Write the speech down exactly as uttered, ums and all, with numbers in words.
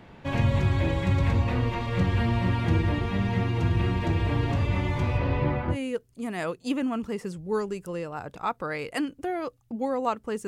You know, even when places were legally allowed to operate, and there were a lot of places